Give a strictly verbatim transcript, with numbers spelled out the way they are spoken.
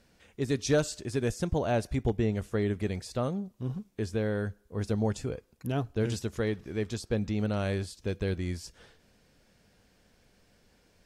Is it just, is it as simple as people being afraid of getting stung? Mm-hmm. Is there, or is there more to it? No. They're just afraid, they've just been demonized, that they're these